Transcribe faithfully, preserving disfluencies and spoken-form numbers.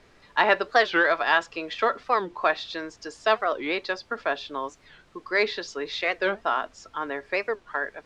I had the pleasure of asking short-form questions to several E H S professionals who graciously shared their thoughts on their favorite part of